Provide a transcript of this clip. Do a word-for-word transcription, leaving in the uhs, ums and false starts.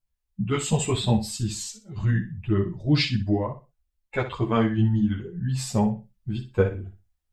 deux cent soixante-six rue de Rougibois, quatre-vingt-huit mille huit cents Vittel